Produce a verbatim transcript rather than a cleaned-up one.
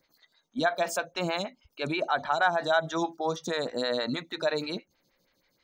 या कह सकते हैं कि अभी अठारह हजार जो पोस्ट नियुक्त करेंगे